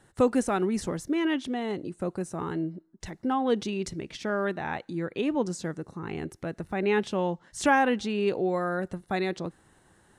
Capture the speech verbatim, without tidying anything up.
focus on resource management, you focus on technology to make sure that you're able to serve the clients, but the financial strategy or the financial